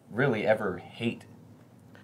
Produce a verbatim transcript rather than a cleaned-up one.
really ever hate